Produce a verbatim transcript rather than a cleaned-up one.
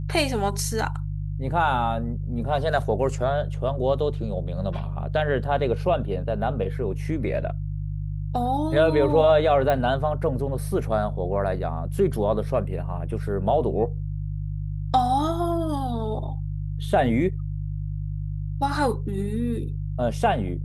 配什么吃啊？你看啊，你你看现在火锅全全国都挺有名的嘛哈，但是它这个涮品在南北是有区别的。你要比如哦，说，要是在南方正宗的四川火锅来讲，最主要的涮品哈就是毛肚、哦，鳝鱼，哇，还有鱼，呃，鳝鱼